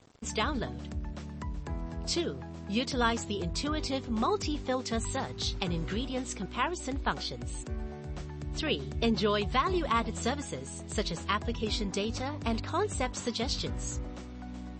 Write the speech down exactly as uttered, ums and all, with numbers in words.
download. two. Utilize the intuitive multi-filter search and ingredients comparison functions. three. Enjoy value-added services such as application data and concept suggestions.